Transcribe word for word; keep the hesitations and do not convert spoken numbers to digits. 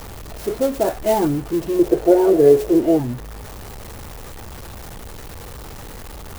Suppose that M contains the parameters in M.